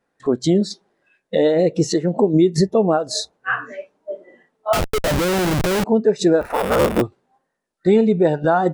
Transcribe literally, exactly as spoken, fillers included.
escrotinhos, é, que sejam comidos e tomados. Amém. Então, enquanto eu estiver falando, tenha liberdade